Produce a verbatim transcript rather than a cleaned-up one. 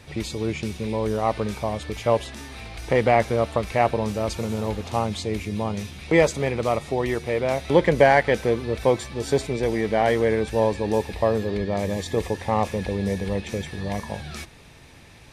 P solution can lower your operating costs, which helps pay back the upfront capital investment and then over time saves you money. We estimated about a four-year payback. Looking back at the, the folks, the systems that we evaluated as well as the local partners that we evaluated, I still feel confident that we made the right choice for the Rockall.